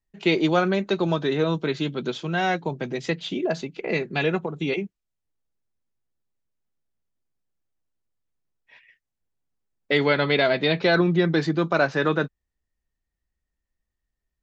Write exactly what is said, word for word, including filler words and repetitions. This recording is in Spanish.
Que igualmente, como te dije en un principio, esto es una competencia chila, así que me alegro por ti ahí. Y bueno, mira, me tienes que dar un tiempecito para hacer otra